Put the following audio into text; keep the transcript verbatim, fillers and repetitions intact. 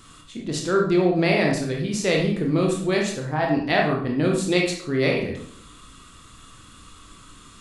She disturbed the old man so that he said he could most wish there hadn't ever been no snakes created.